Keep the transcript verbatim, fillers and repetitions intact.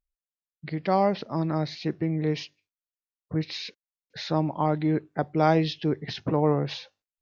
Guitars on a shipping list, which some argue applies to explorers.